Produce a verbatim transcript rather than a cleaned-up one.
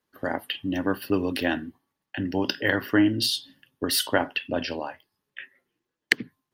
The aircraft never flew again, and both airframes were scrapped by July.